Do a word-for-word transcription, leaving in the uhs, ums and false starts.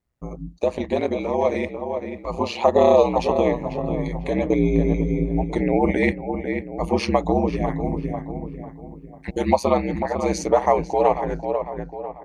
ده في الجانب اللي هو ايه، ما فيهوش حاجه نشاطيه. الجانب اللي ممكن نقول ايه، ما فيهوش مجهود يعني، غير مثلا حاجات زي السباحه والكوره والحاجات دي.